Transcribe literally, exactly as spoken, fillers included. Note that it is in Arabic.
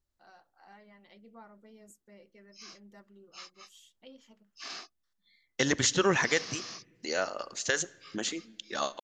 آه آه يعني اجيب عربية سباق كده، بي ام دبليو او بورش، اي حاجة. اللي بيشتروا الحاجات دي يا استاذ، ماشي، يا